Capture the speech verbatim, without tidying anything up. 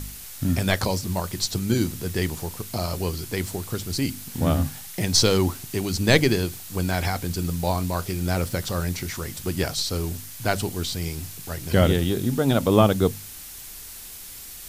Mm-hmm. And that caused the markets to move the day before, uh, what was it, day before Christmas Eve. Wow. And so it was negative when that happens in the bond market, and that affects our interest rates. But yes, so that's what we're seeing right now. Got it. Yeah, you're bringing up a lot of good